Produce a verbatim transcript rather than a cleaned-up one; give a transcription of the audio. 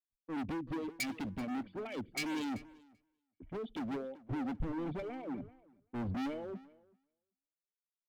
in D J Akademiks life. I mean, first of all, his appearance alone. There's no